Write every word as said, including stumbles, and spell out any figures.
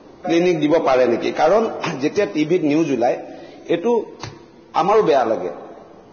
Clinic দিব পাৰে নেকি? কাৰণ যেতিয়া টিভিত নিউজ ওলায় এইটো আমাৰো বেয়া লাগে।